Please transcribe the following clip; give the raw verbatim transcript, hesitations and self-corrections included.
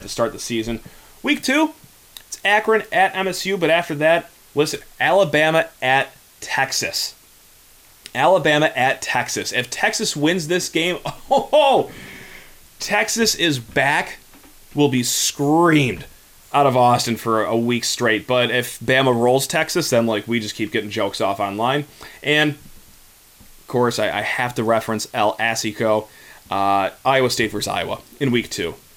to start the season. Week two, it's Akron at M S U, but after that, listen, Alabama at Texas. Alabama at Texas. If Texas wins this game, oh, Texas is back, will be screamed out of Austin for a week straight. But if Bama rolls Texas, then like we just keep getting jokes off online. And of course, I, I have to reference El Assico, uh, Iowa State versus Iowa in week two.